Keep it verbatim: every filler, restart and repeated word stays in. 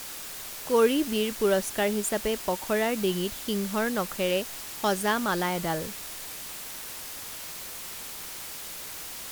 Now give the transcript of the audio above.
কৰি বীৰ পুৰস্কাৰ হিচাপে পখৰাৰ ডিঙিত সিংহৰ নখেৰে সজা মালা এডাল